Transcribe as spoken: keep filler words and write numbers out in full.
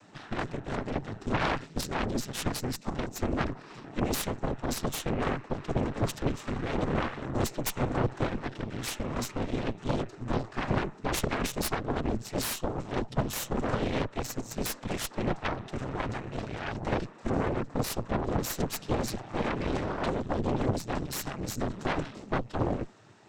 Srpski jezik,